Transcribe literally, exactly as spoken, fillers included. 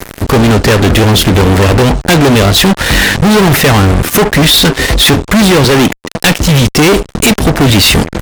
communautaire de Durance-Luberon-Verdon agglomération, nous allons faire un focus sur plusieurs activités et propositions.